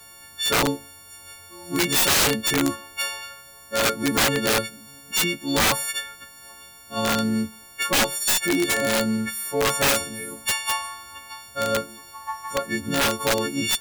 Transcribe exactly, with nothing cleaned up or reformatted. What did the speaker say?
So we decided to uh, we wanted a heat loft on twelfth Street and fourth Avenue, uh, what we now call East